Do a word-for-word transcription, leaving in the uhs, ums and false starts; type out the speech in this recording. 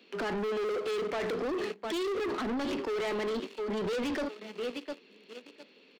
కర్నూలులో ఏర్పాటుకు కేంద్రం అనుమతి కోరామని నివేదిక